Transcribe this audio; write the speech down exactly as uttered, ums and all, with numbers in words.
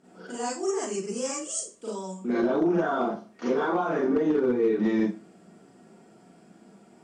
La laguna de Briaguito. La laguna grabada en medio de... de